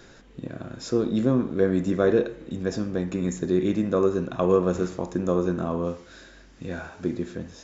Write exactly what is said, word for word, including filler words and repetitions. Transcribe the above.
ya so even when we divided investment banking yesterday eighteen dollars an hour versus fourteen dollars an hour ya big difference